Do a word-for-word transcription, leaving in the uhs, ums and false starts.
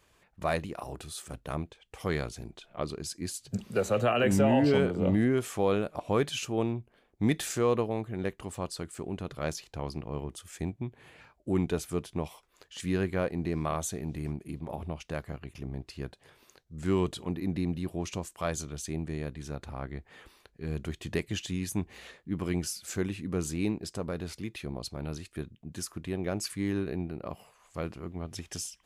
weil die Autos verdammt teuer sind. Also es ist das hatte Alex Mühe, ja auch schon gesagt. mühevoll, heute schon mit Förderung ein Elektrofahrzeug für unter dreißigtausend Euro zu finden. Und das wird noch schwieriger in dem Maße, in dem eben auch noch stärker reglementiert wird und in dem die Rohstoffpreise, das sehen wir ja dieser Tage, durch die Decke schießen. Übrigens völlig übersehen ist dabei das Lithium aus meiner Sicht. Wir diskutieren ganz viel, in, auch weil irgendwann sich das